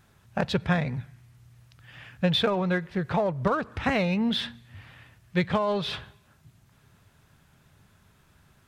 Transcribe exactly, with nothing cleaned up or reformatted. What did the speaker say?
That's a pang. And so when they're, they're called birth pangs, because